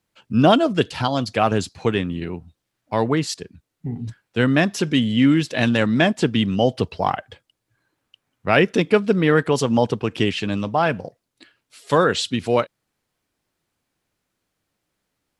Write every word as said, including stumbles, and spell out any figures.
None of the talents God has put in you are wasted. Mm-hmm. They're meant to be used and they're meant to be multiplied, right? Think of the miracles of multiplication in the Bible. First, before